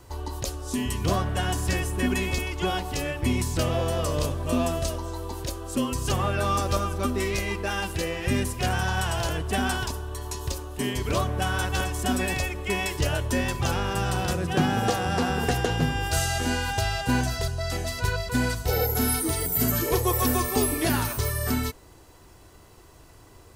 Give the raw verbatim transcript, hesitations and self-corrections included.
Si notas este brillo aquí en mis ojos, son solo dos gotitas de escarcha que brotan al saber que ya te marchas.